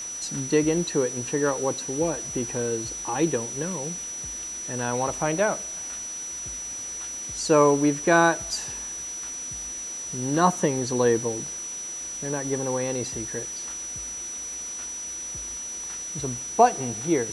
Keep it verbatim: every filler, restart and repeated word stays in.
to dig into it and figure out what's what, because I don't know and I want to find out. So we've got nothing's labeled. They're not giving away any secrets. There's a button here.